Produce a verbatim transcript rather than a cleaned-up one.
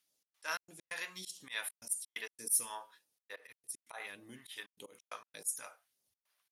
Dann wäre nicht mehr fast jede Saison der F C Bayern München Deutscher Meister.